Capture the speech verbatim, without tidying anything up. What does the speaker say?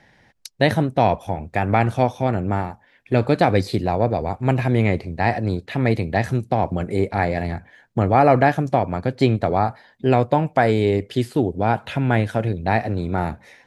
ได้คำตอบของการบ้านข้อข้อนั้นมาเราก็จะเอาไปคิดแล้วว่าแบบว่ามันทำยังไงถึงได้อันนี้ทำไมถึงได้คำตอบเหมือน เอ ไอ อไออะไรเงี้ยเหมือนว่าเราได้คำตอบมาก็จริงแต่ว่าเราต้องไปพิสูจน์ว่าทำไมเขาถึงได้อันนี้มา